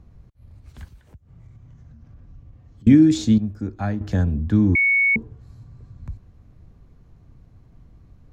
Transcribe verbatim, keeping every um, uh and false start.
You think I can do?